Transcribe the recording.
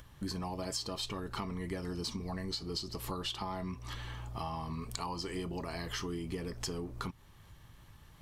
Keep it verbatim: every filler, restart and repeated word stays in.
and all that stuff started coming together this morning. So this is the first time um, I was able to actually get it to come